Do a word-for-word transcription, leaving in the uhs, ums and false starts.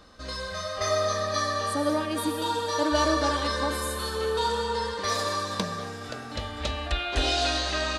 Satu ruang di sini terbaru bareng X-Box.